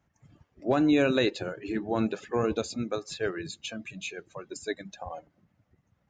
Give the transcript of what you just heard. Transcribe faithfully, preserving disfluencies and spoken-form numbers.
One year later, he won the Florida Sunbelt Series championship for the second time.